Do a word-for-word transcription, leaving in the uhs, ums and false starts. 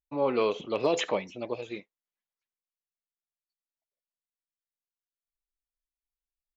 Como los, los Dogecoins, una cosa así.